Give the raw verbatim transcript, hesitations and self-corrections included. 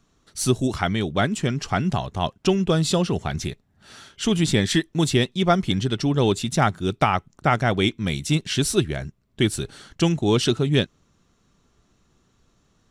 似乎还没有完全传导到终端销售环节。数据显示，目前一般品质的猪肉其价格大大概为每斤十四元。对此，中国社科院